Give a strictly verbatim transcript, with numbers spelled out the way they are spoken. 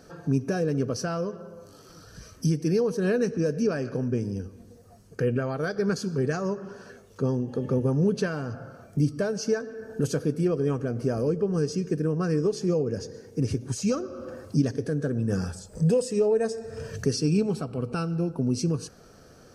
mitad del año pasado y teníamos una gran expectativa del convenio. Pero la verdad que me ha superado con, con, con mucha distancia los objetivos que teníamos planteado. Hoy podemos decir que tenemos más de doce obras en ejecución y las que están terminadas. doce obras que seguimos aportando, como hicimos